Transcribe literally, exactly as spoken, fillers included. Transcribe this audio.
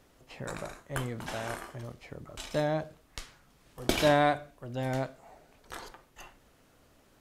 care about any of that. I don't care about that, or that, or that.